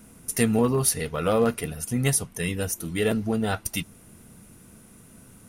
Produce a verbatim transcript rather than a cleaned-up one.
De este modo se evaluaba que las líneas obtenidas tuvieran buena aptitud.